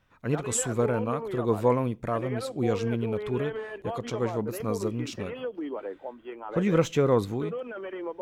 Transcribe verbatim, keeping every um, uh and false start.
a nie tylko suwerena, którego wolą i prawem jest ujarzmienie natury jako czegoś wobec nas zewnętrznego. Chodzi wreszcie o rozwój,